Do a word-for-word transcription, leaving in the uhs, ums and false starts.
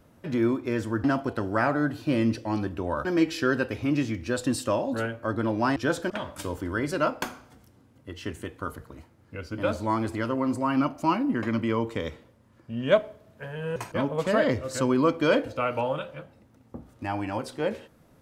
do is we're up with the routed hinge on the door. I'm gonna make sure that the hinges you just installed right. are gonna line just gonna. Oh. So if we raise it up, it should fit perfectly. Yes, it and does. As long as the other ones line up fine, you're gonna be okay. Yep. And, yep okay. Right. okay. So we look good. Just eyeballing it. Yep. Now we know it's good.